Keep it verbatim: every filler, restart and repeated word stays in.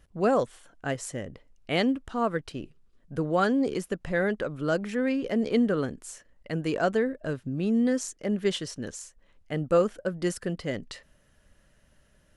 Wealth, I said, and poverty. The one is the parent of luxury and indolence, and the other of meanness and viciousness, and both of discontent.